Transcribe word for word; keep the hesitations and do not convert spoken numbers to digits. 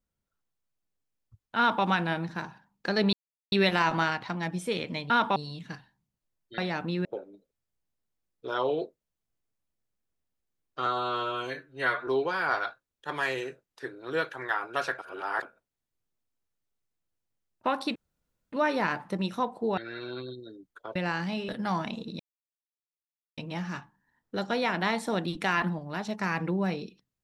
อ่าประมาณนั้นค่ะก็เลยมีมีเวลามาทำงานพิเศษในอ่าประมาณนี้ค่ะอืมก็อยากมีเวผมแล้วเอ่ออยากรู้ว่าทำไมถึงเลือกทำงานราชการล่ะเพราะคิดว่าอยากจะมีครอบครัวอืมครับเวลาให้เยอะหน่อยอย่างเงี้ยค่ะแล้วก็อยากได้สวัสดิการของราชการด้วย